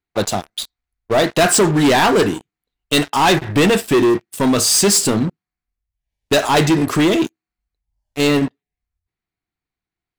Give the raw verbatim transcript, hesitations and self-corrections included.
of times, right? That's a reality. And I've benefited from a system that I didn't create. And